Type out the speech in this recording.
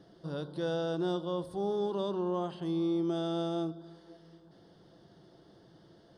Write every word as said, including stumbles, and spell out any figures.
كان غفورا رحيما.